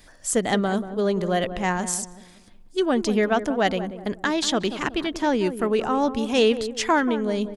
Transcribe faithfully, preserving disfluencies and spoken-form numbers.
said Emma, willing to let it pass. "You want to hear about the wedding, and I shall be happy to tell you, for we all behaved charmingly."